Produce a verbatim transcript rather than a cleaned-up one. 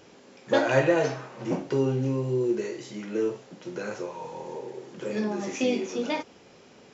But Alia did told you that she love to dance or join the C C A or not